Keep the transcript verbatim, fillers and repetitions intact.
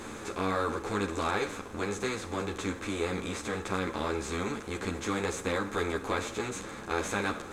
are recorded live Wednesdays one to two p m Eastern Time on Zoom. You can join us there, bring your questions, uh, sign up